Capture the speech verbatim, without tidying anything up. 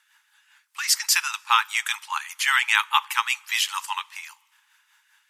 Please consider the part you can play during our upcoming Visionathon appeal.